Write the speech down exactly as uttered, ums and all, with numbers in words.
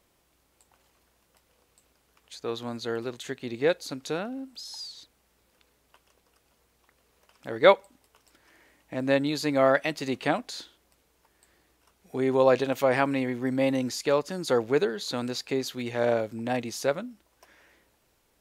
Which those ones are a little tricky to get sometimes. There we go. And then using our entity count, we will identify how many remaining skeletons are withers. So in this case we have ninety-seven.